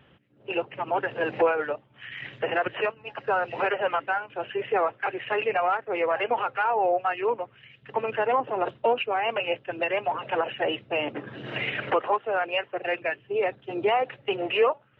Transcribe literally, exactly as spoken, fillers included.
y los clamores del pueblo. Desde la prisión mixta de mujeres de Matanzas, Cicia Abascal y Saily Navarro llevaremos a cabo un ayuno que comenzaremos a las ocho a eme y extenderemos hasta las seis pe eme. Por José Daniel Ferrer García, quien ya extinguió